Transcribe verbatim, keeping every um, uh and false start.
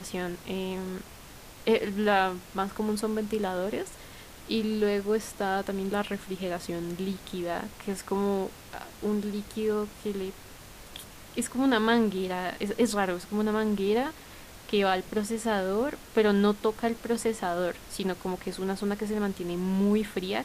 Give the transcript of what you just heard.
Eh, eh, la más común son ventiladores, y luego está también la refrigeración líquida, que es como un líquido que le es como una manguera, es, es raro, es como una manguera que va al procesador, pero no toca el procesador, sino como que es una zona que se mantiene muy fría,